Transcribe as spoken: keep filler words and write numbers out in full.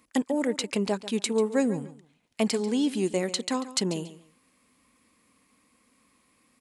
in order to conduct you to a room and to leave you there to talk to me.